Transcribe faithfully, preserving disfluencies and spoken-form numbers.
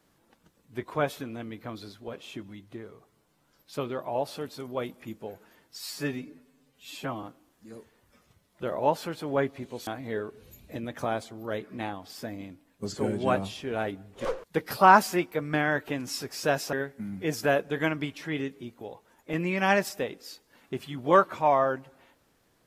The question then becomes is what should we do? So there are all sorts of white people sitting, Sean, yep. There are all sorts of white people out here in the class right now saying, What's so good, what John? should I do? The classic American success here mm. is that they're going to be treated equal. In the United States, if you work hard,